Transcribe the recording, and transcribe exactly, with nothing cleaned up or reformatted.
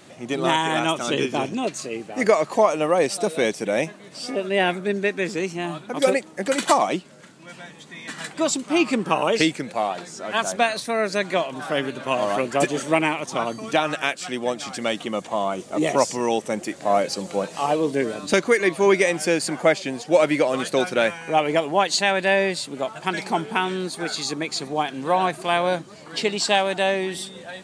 He didn't nah, like it last not time, too did bad, you? Not too bad. You've got a, quite an array of stuff here today. Certainly have. I've been a bit busy, yeah. Have you got, any, have you got any pie? Got some pecan pies. Pecan pies, okay. That's about as far as I got, I'm afraid, with the pie right. front. I just run out of time. Dan actually wants you to make him a pie, a yes. proper, authentic pie at some point. I will do that. So quickly, before we get into some questions, what have you got on your stall today? Right, we've got the white sourdoughs, we've got panda compounds, which is a mix of white and rye flour, chilli sourdoughs,